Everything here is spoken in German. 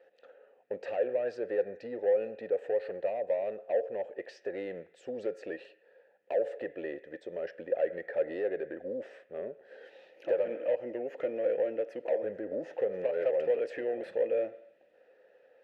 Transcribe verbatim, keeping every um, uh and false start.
Und teilweise werden die Rollen, die davor schon da waren, auch noch extrem zusätzlich aufgebläht, wie zum Beispiel die eigene Karriere, der Beruf. Ne? Auch, dann, in, auch im Beruf können neue Rollen dazukommen. Auch im Beruf können neue Rollen dazukommen. Führungsrolle.